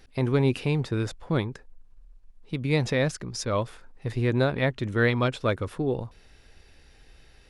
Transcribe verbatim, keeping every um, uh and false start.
And when he came to this point, he began to ask himself if he had not acted very much like a fool.